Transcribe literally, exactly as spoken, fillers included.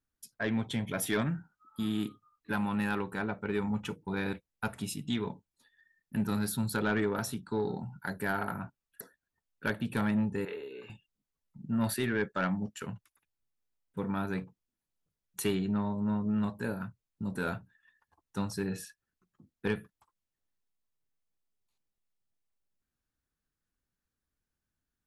hay mucha inflación y la moneda local ha perdido mucho poder adquisitivo. Entonces, un salario básico acá prácticamente no sirve para mucho, por más de, sí, no, no, no te da, no te da. Entonces, pre-